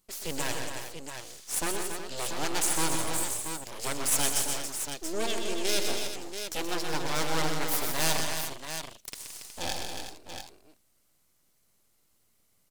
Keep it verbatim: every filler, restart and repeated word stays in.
Final, final. Son las buenas obras que ya nos hacen, no el dinero que hemos logrado almacenar.